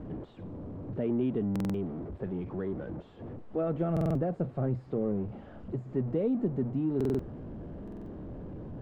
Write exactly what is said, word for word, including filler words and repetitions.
They need a name for the agreement. Well, Jonathan, that's a funny story. It's the day that the deal is